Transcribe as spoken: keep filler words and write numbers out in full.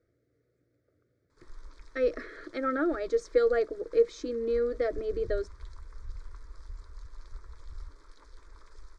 I, I don't know, I just feel like if she knew that maybe those